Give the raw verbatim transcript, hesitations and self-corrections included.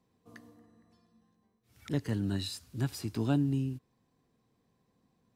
لك المجد. نفسي تغني